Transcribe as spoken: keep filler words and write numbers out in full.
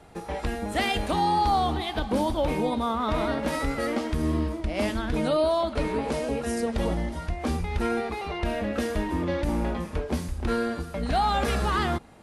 They call me the Bulldog Woman, and I know the way so well. Lord, if I